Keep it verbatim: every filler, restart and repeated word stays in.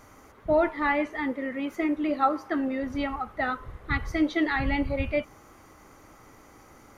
Port Hayes until recently housed the museum of the Ascension Island Heritage.